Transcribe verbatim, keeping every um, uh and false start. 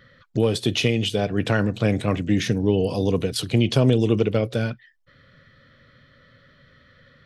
was to change that retirement plan contribution rule a little bit. So can you tell me a little bit about that?